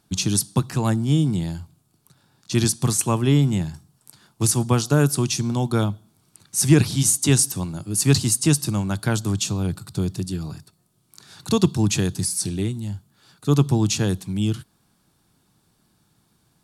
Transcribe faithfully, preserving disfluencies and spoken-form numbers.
И через поклонение, через прославление высвобождается очень много сверхъестественного, сверхъестественного на каждого человека, кто это делает. Кто-то получает исцеление, кто-то получает мир.